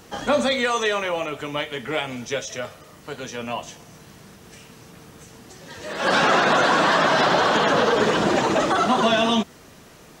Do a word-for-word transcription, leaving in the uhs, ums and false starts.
Don't think you're the only one who can make the grand gesture, because you're not. Not by a long